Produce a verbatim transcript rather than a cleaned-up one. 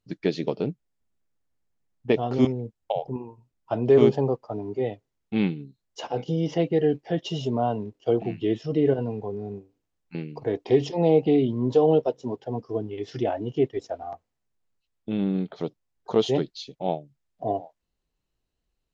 느껴지거든. 근데 그, 나는 어, 좀 반대로 그, 생각하는 게 음, 자기 세계를 펼치지만 결국 음, 예술이라는 거는 음, 그래, 대중에게 인정을 받지 못하면 그건 예술이 아니게 되잖아. 음, 그렇, 그럴 수도 그치? 있지. 어, 어.